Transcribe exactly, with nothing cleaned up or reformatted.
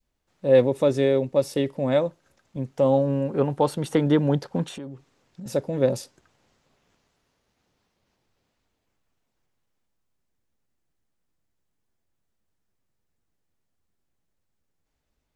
É, vou fazer um passeio com ela, então eu não posso me estender muito contigo nessa conversa.